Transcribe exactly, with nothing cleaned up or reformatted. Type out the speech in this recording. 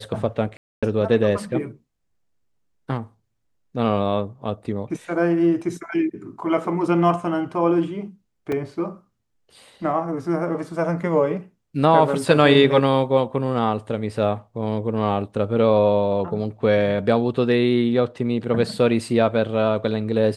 ho fatto anche letteratura Ah, io tedesca. anch'io. Ah, no, no, no, ottimo. Ti sarei, ti sarei con la famosa Northern Anthology, penso. No, avete usato avete usato anche voi? No, Per forse letteratura noi con, inglese? con- con un'altra, mi sa, con, con un'altra, però Ah, comunque abbiamo avuto degli ottimi professori sia per eh, quella inglese